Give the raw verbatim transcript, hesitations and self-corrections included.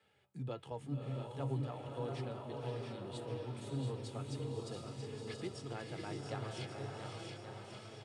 übertroffen, darunter auch Deutschland mit einem Minus von gut fünfundzwanzig Prozent. Spitzenreiter bei Gassport.